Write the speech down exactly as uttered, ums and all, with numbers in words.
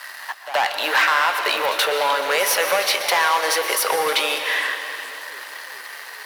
that you have, that you want to align with. So write it down as if it's already